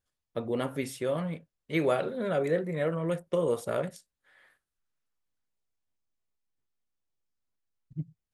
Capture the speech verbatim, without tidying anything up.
alguna afición. y- Igual en la vida el dinero no lo es todo, ¿sabes?